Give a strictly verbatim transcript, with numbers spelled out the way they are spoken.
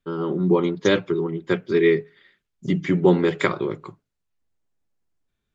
uh, un buon interprete, un interprete di più buon mercato, ecco.